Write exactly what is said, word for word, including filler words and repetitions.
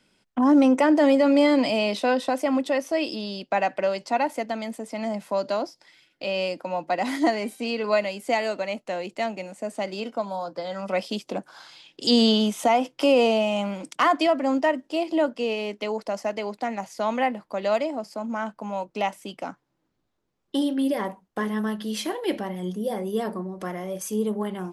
Ay, me encanta, a mí también. Eh, yo, yo hacía mucho eso y, y para aprovechar hacía también sesiones de fotos, eh, como para decir, bueno, hice algo con esto, ¿viste? Aunque no sea salir, como tener un registro. Y sabes que, ah, te iba a preguntar, ¿qué es lo que te gusta? O sea, ¿te gustan las sombras, los colores o sos más como clásica? Y mirad, para maquillarme para el día a día, como para decir, bueno,